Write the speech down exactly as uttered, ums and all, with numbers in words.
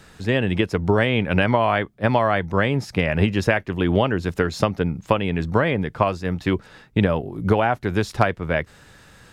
in and he gets a brain, an M R I, M R I brain scan. He just actively wonders if there's something funny in his brain that causes him to, you know, go after this type of act.